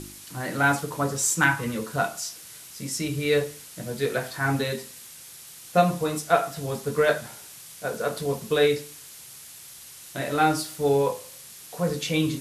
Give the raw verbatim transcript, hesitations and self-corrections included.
and it allows for quite a snap in your cuts. So you see here, if I do it left-handed, thumb points up towards the grip, uh, up towards the blade, and it allows for quite a change